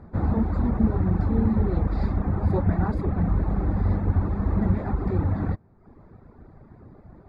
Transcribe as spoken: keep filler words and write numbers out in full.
เพราะข้อมูลที่โฟร์ไปล่าสุดมันไม่อัปเดต